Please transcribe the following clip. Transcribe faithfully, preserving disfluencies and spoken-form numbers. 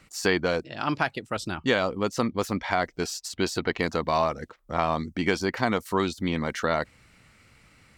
say that... Yeah, unpack it for us now. Yeah, let's un- let's unpack this specific antibiotic um, because it kind of froze me in my track.